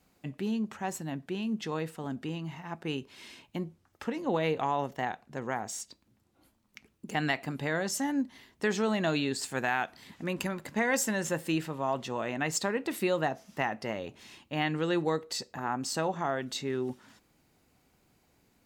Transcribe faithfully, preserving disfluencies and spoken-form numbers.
and being present and being joyful and being happy and putting away all of that, the rest. Again, that comparison, there's really no use for that. I mean, com- comparison is the thief of all joy. And I started to feel that that day and really worked um, so hard to